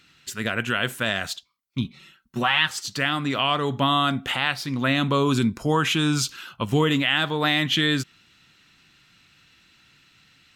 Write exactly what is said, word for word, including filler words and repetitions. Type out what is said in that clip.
So they got to drive fast. He blasts down the Autobahn, passing Lambos and Porsches, avoiding avalanches.